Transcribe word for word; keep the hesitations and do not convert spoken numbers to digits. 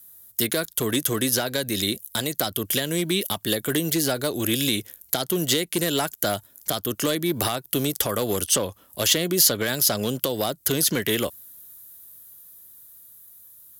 तिका थोडी थोडी जागा दिली आनी तातूंतल्यानूय बी आपल्या कडेन जी जागा उरिल्ली तातूंत जें कितें लागता तातूंतलोय बी भाग तुमी थोडो व्हरचो अशेंय बी सगळ्यांक सांगून तो वाद थंयच मिटयलो.